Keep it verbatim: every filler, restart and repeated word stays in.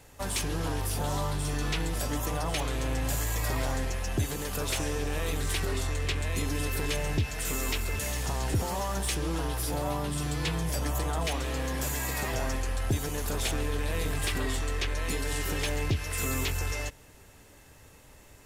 I should tell you everything I wanted tonight, even if that shit ain't true, even if it ain't true. I want you to tell you everything I wanted tonight, even if that shit ain't true, even if it ain't true.